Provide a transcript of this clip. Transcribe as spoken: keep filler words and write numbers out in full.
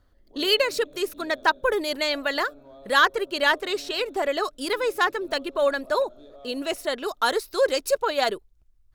Leadership తీసుకున్న తప్పుడు నిర్ణయం వల్ల రాత్రికి రాత్రే షేర్ ధరలో ఇరవై శాతం తగ్గిపోవడంతో ఇన్వెస్టర్లు అరుస్తూ రెచ్చిపోయారు.